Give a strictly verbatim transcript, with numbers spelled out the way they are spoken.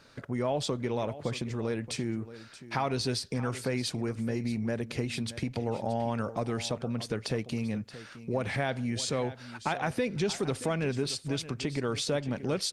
We also get a lot of questions related to how does this interface with maybe medications people are on or other supplements they're taking and what have you. So I, I think just for the front end of this this particular segment, let's